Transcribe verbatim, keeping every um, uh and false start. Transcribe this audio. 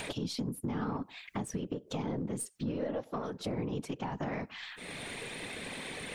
applications now as we begin this beautiful journey together.